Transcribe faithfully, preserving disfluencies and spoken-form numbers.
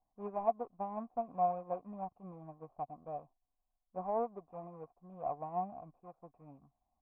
We arrived at Van Saint Mary late in the afternoon of the second day. The whole of the journey was to me a long and tearful dream.